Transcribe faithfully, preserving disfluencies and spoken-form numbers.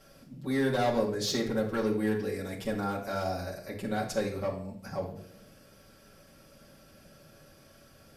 weird album is shaping up really weirdly, and I cannot uh, I cannot tell you how how